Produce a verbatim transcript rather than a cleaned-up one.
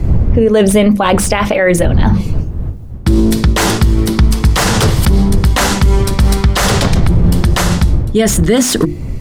who lives in Flagstaff, Arizona. Yes, this